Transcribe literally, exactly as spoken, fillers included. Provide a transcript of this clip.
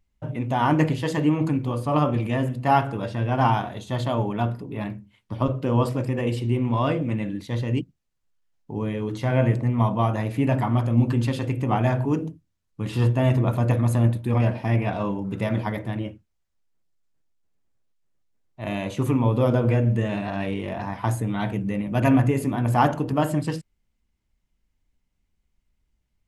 انت عندك الشاشة دي ممكن توصلها بالجهاز بتاعك تبقى شغالة على الشاشة ولابتوب يعني، تحط وصلة كده اتش دي ام اي من الشاشة دي و- وتشغل الاتنين مع بعض، هيفيدك عامة. ممكن شاشة تكتب عليها كود والشاشة التانية تبقى فاتح مثلا توتوريال حاجة أو بتعمل حاجة تانية. آه، شوف الموضوع ده بجد، آه، هي- هيحسن معاك الدنيا بدل ما تقسم. أنا ساعات كنت بقسم شاشة